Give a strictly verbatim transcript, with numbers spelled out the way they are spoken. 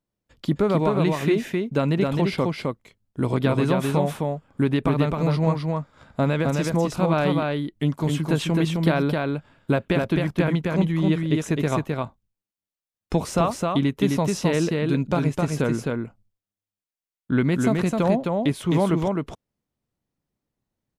qui peuvent qui avoir l'effet d'un électrochoc. Le regard, le regard des, enfants, des enfants, le départ, le départ d'un conjoint, conjoint, un avertissement, un avertissement au, travail, au travail, une consultation, une consultation médicale, médicale, la perte, la perte du permis de conduire, conduire et cetera. et cetera. Pour ça, Pour ça il est il essentiel, essentiel de ne pas de rester, rester seul. seul. Le médecin, le médecin traitant, traitant est souvent, est souvent le